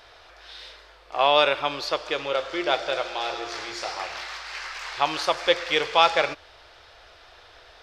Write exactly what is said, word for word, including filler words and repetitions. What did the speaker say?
और हम सब के मुरब्बी डॉक्टर अम्मार रिजवी साहब हम सब पे कृपा करने